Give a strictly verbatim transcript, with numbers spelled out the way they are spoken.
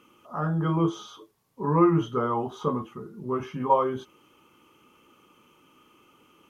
Angelus Rosedale Cemetery, where she lies.